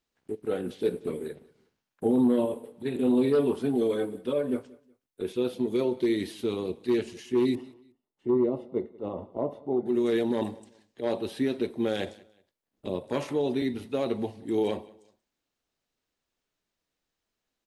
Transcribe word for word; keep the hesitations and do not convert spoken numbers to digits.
Ukrainas teritorijā. Un diezgan lielu ziņojumu daļu es esmu veltījis tieši šī, šī aspektā atspoguļojumam, kā tas ietekmē pašvaldības darbu, jo